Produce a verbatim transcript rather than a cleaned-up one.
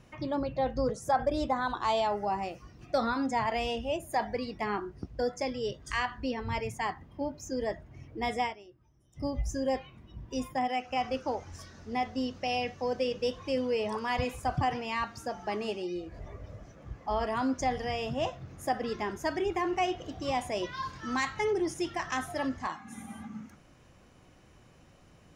Kilometre दूर सबरी धाम आया हुआ है। तो हम जा रहे हैं सबरी धाम। तो चलिए आप भी हमारे साथ खूबसूरत नज़ारे, खूबसूरत इस तरह का देखो नदी, पेड़ पौधे देखते हुए हमारे सफ़र में आप सब बने रहिए। और हम चल रहे हैं सबरी धाम। सबरी धाम का एक इतिहास है। मातंग ऋषि का आश्रम था।